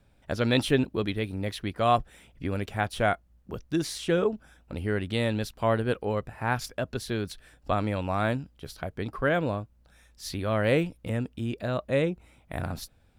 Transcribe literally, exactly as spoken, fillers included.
As I mentioned, we'll be taking next week off. If you want to catch up with this show, want to hear it again, miss part of it, or past episodes, find me online. Just type in Cramela, C R A M E L A, and I'm